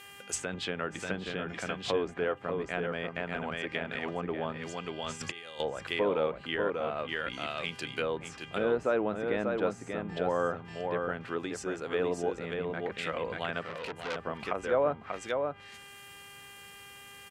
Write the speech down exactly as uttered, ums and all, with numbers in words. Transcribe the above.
ascension or descension, descension kind of posed there from the anime, and then anime, once again a one-to-one a one-to-one scale like photo here of here the uh, painted builds. On the other side, once again, just again more different releases available in the Mechatro lineup of kits from Hasegawa.